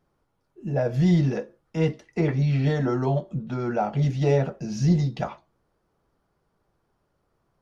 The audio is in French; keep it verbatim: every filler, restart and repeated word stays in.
La ville est érigée le long de la rivière Žilica.